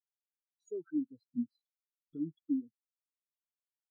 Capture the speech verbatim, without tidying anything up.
Social distance. Don't be a